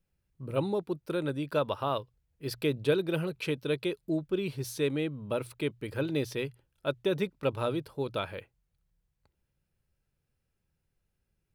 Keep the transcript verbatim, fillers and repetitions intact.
ब्रह्मपुत्र नदी का बहाव इसके जलग्रहण क्षेत्र के ऊपरी हिस्से में बर्फ के पिघलने से अत्यधिक प्रभावित होता है।